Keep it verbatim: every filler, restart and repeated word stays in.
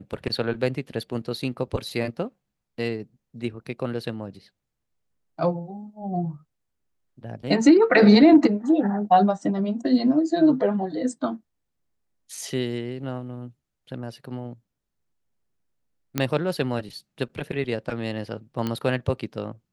porque solo el veintitrés punto cinco por ciento eh, dijo que con los emojis. Oh, Dale. ¿en serio prefieren tener el almacenamiento lleno? Eso es súper molesto. Sí, no, no, se me hace como mejor los emojis. Yo preferiría también eso. Vamos con el poquito